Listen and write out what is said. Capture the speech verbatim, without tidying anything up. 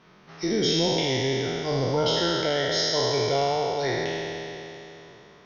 It is located on the western banks of the Dal Lake.